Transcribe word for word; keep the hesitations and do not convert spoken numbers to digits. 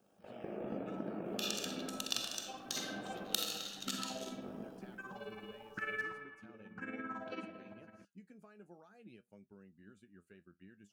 You can find a variety of Funk Brewing beers at your favorite beer distributor.